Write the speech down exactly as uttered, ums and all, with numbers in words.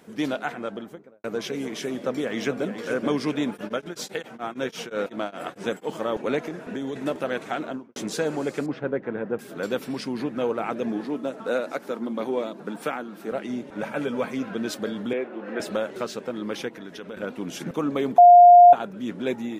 بدينا احنا بالفكره، هذا شيء شيء طبيعي جدا. موجودين في المجلس صحيح، ما عندناش كما احزاب اخرى، ولكن بودنا بطبيعه الحال انه باش نساهموا، لكن مش هذاك الهدف. الهدف مش وجودنا ولا عدم وجودنا، اكثر مما هو بالفعل في رايي الحل الوحيد بالنسبه للبلاد، وبالنسبه خاصه للمشاكل اللي تجابهها تونس. كل ما يمكن به بلادي